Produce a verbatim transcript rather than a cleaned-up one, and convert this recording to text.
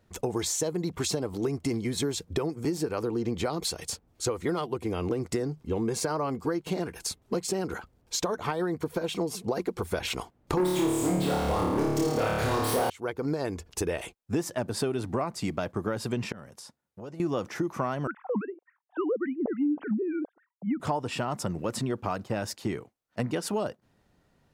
Over seventy percent of LinkedIn users don't visit other leading job sites. So if you're not looking on LinkedIn, you'll miss out on great candidates like Sandra. Start hiring professionals like a professional. Post your free job on linkedin dot com slash recommend today. This episode is brought to you by Progressive Insurance. Whether you love true crime or comedy, celebrity interviews or news, you call the shots on what's in your podcast queue. And guess what?